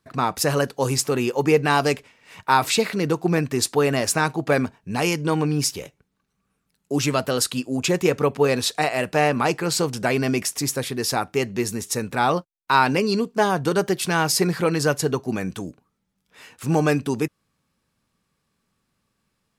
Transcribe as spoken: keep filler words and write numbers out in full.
má přehled o historii objednávek a všechny dokumenty spojené s nákupem na jednom místě. Uživatelský účet je propojen s E R P Microsoft Dynamics tři sta šedesát pět Business Central a není nutná dodatečná synchronizace dokumentů. V momentu